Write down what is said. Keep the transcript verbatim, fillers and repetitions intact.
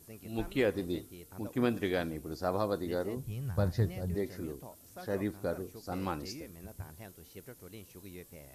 ముఖ్య అతిథి ముఖ్యమంత్రి గారిని ఇప్పుడు సభాపతి గారు పరిషత్ అధ్యక్షులు షరీఫ్ గారు సన్మానిస్తారు.